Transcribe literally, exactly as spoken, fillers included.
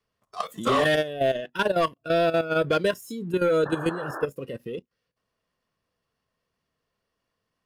Ah, yeah. Alors, euh, bah merci de, de venir à cet instant café.